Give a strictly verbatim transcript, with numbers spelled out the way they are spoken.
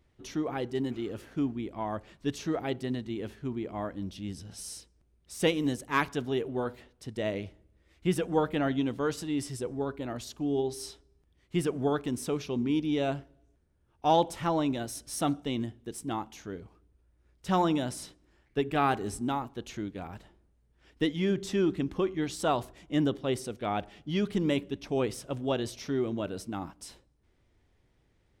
The true identity of who we are, the true identity of who we are in Jesus. Satan is actively at work today. He's at work in our universities. He's at work in our schools. He's at work in social media, all telling us something that's not true, telling us that God is not the true God, that you too can put yourself in the place of God. You can make the choice of what is true and what is not.